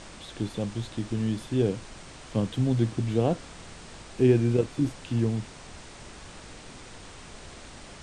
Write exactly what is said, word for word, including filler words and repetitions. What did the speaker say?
parce que c'est un peu ce qui est connu ici. euh, Enfin, tout le monde écoute du rap. Et il y a des artistes qui ont